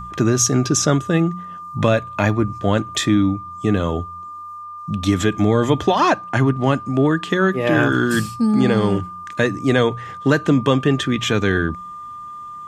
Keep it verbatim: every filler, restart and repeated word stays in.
this into something, but I would want to, you know, give it more of a plot. I would want more character, yeah. you know, I, you know, let them bump into each other.